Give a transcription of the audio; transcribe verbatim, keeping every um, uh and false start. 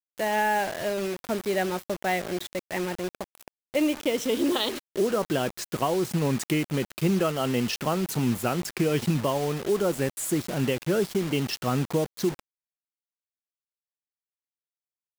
da ähm, kommt jeder mal vorbei und steckt einmal den Kopf in die Kirche hinein. Oder bleibt draußen und geht mit Kindern an den Strand zum Sandkirchen bauen oder setzt sich an der Kirche in den Strandkorb zu